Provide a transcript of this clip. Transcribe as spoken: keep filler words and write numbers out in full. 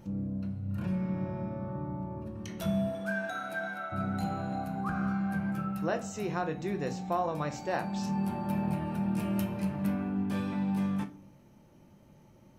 Let's see how to do this. Follow my steps.